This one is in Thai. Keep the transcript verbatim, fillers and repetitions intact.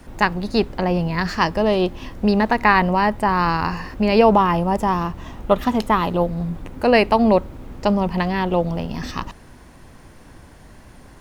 จากวิกฤตอะไรอย่างเงี้ยค่ะก็เลยมีมาตรการว่าจะมีนโยบายว่าจะลดค่าใช้จ่ายลงก็เลยต้องลดจำนวนพนักงานลงอะไรอย่างเงี้ยค่ะ